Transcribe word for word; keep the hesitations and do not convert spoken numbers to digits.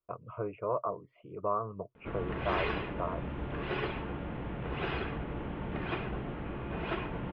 人去左牛池灣綠翠街一帶